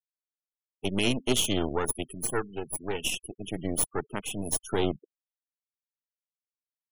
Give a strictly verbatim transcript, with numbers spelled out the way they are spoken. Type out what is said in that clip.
A main issue was the Conservatives' wish to introduce protectionist trade